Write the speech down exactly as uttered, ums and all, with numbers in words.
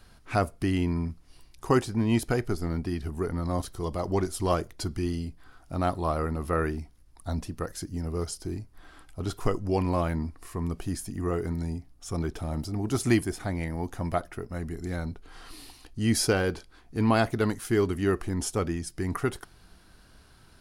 have been quoted in the newspapers and indeed have written an article about what it's like to be an outlier in a very anti-Brexit university. I'll just quote one line from the piece that you wrote in the Sunday Times, and we'll just leave this hanging and we'll come back to it maybe at the end. You said, "In my academic field of European studies, being critical..."